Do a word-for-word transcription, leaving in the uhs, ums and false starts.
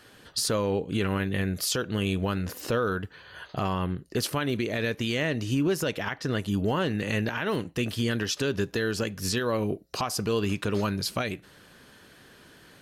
So, you know, and, and certainly won third. Um, it's funny, and at the end, he was like acting like he won. And I don't think he understood that there's like zero possibility he could have won this fight.